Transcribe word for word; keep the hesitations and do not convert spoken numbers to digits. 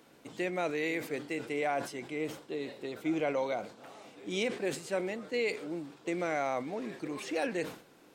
El sistema de F T T H, que es este, fibra al hogar. Y es precisamente un tema muy crucial de